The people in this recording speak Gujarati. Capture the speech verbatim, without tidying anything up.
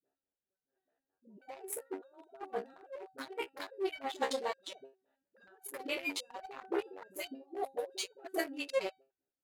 જ્યારે આપણી પાસે ગુણો ઓછી પસંદગી છે